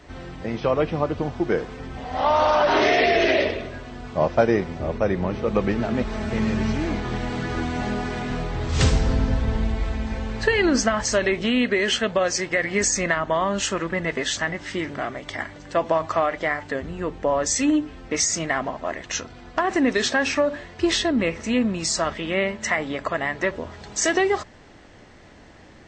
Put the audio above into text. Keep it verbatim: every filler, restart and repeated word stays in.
انشالله که حالتون خوبه. آفرین آفرین ماشاءالله به این همه انرژی. تو این نوزده سالگی به عشق بازیگری سینما شروع به نوشتن فیلمنامه کرد تا با کارگردانی و بازی به سینما وارد شد. بعد نوشتنش رو پیش مهدی میثاقی تهیه کننده برد. صدای